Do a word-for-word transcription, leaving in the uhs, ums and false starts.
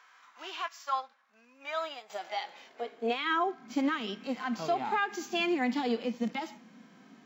We have sold millions of them. But now, tonight, I'm oh, so yeah. proud to stand here and tell you it's the best